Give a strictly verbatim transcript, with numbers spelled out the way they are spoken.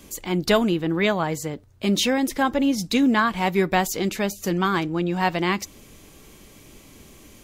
and don't even realize it. Insurance companies do not have your best interests in mind when you have an accident.